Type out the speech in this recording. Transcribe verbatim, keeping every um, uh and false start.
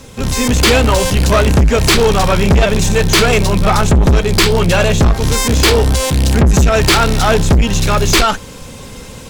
Ziemlich gerne auf die Qualifikation, aber wegen der bin ich in der Train und beanspruche den Ton. Ja, der Status ist nicht hoch, fühlt sich halt an, als spiel ich gerade Schach.